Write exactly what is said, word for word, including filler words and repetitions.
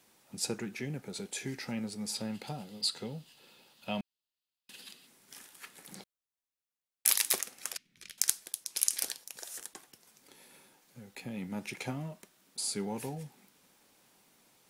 and Cedric Juniper. So two trainers in the same pack. That's cool. Um, okay, Magikarp, Sewaddle,